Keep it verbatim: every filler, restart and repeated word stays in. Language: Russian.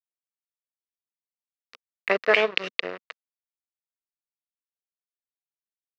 Это работает.